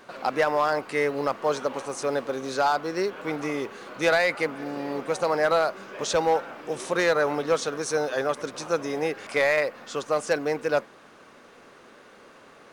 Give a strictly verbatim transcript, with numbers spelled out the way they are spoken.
Abbiamo anche un'apposita postazione per i disabili, quindi direi che in questa maniera possiamo offrire un miglior servizio ai nostri cittadini, che è sostanzialmente la